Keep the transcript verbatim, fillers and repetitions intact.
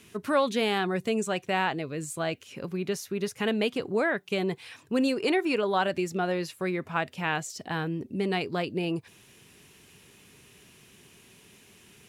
for Pearl Jam or things like that. And it was like, we just we just kind of make it work. And when you interviewed a lot of these mothers for your podcast, um, Midnight Lightning,